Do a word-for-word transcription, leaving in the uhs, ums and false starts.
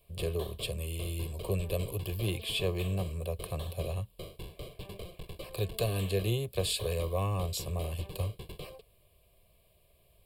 Jalochani Mukundam Udvikshya Vinamrakandhara Kritanjali Prashrayavan Samahita